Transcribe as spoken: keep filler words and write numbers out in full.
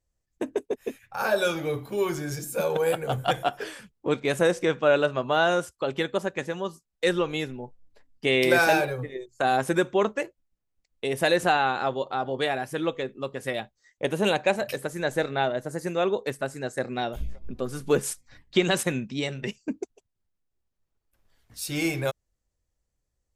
Ah, los Gokus, ese está bueno. Porque ya sabes que para las mamás cualquier cosa que hacemos es lo mismo. Que sales Claro. a hacer deporte, eh, sales a, a, bo- a bobear, a hacer lo que, lo que sea. Estás en la casa, estás sin hacer nada. Estás haciendo algo, estás sin hacer nada. Entonces, pues, ¿quién las entiende? Sí, no.